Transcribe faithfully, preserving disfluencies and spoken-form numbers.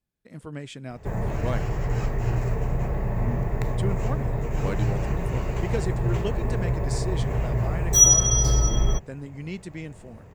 information out there. Why? To inform you. Why do you want to inform? Because if you're looking to make a decision about buying a car, then you need to be informed.